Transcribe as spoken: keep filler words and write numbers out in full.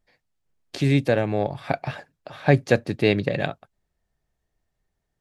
気づいたらもう、は、入っちゃってて、みたいな。